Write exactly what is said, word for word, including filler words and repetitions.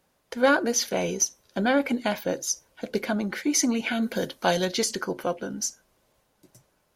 Throughout this phase, American efforts had become increasingly hampered by logistical problems.